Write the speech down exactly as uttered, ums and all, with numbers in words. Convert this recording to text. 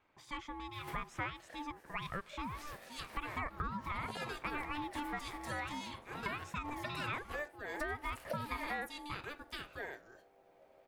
social media websites, these are great options. But if they're older and you're ready to rush to play, don't send them to them. Go back to them.